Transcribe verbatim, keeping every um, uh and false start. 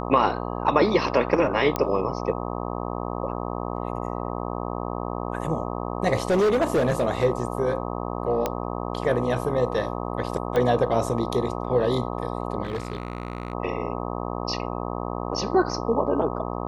まあ、あんまいい働き方はないと思いますけど。あでも、なんか人によりますよね、その平日、こう、気軽に休めて、こう人いないとこ遊び行ける方がいいって人もいるし。えー、確かに。自分なんかそこまでなんか、